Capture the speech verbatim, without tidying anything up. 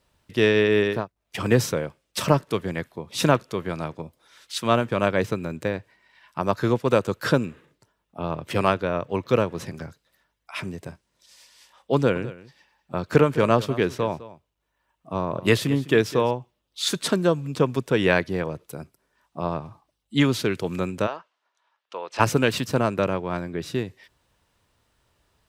이게 변했어요. 철학도 변했고 신학도 변하고 수많은 변화가 있었는데 아마 그것보다 더 큰 어, 변화가 올 거라고 생각합니다. 오늘 어, 그런 변화 속에서 어, 예수님께서 수천 년 전부터 이야기해왔던 어, 이웃을 돕는다, 또 자선을 실천한다라고 하는 것이